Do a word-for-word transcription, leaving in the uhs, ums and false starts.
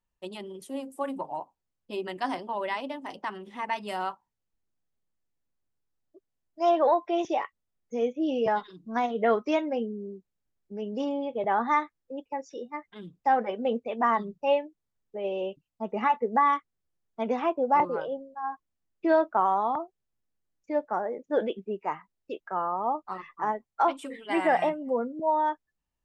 để nhìn suốt phố đi bộ, thì mình có thể ngồi đấy đến khoảng tầm hai ba giờ. Nghe cũng ok chị ạ. Thế thì ờ, Ừ. ngày đầu tiên mình mình đi cái đó ha, đi theo chị ha. Ừ. Sau đấy mình sẽ bàn Ừ. thêm về ngày thứ hai thứ ba. Ngày thứ hai thứ ba thì Ừ. em ờ, chưa có chưa có dự định gì cả. Chị có Ờ. à, ô, Nói chung bây giờ là em muốn mua